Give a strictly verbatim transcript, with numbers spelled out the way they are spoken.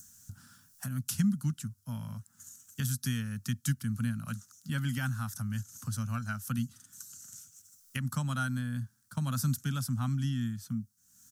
Han er en kæmpe gut jo, og jeg synes, det, det er dybt imponerende, og jeg vil gerne have haft ham med på sådan et hold her, fordi jamen, kommer der en... Kommer der sådan en spiller som ham lige, som